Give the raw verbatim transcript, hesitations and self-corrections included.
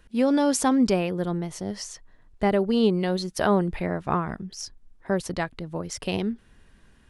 You'll know some day, little missus, that a wean knows its own pair of arms. Her seductive voice came.